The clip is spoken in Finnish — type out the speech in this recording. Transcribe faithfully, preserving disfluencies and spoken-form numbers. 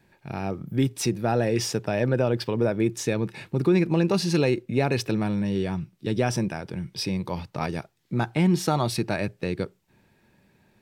ää, vitsit väleissä tai en tiedä oliko paljon mitään vitsiä, mutta, mutta kuitenkin mä olin tosi järjestelmällinen ja, ja jäsentäytynyt siinä kohtaa ja mä en sano sitä, etteikö